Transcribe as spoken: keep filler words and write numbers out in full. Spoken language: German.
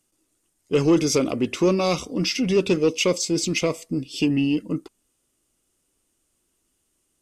Er holte sein Abitur nach und studierte Wirtschaftswissenschaften, Chemie und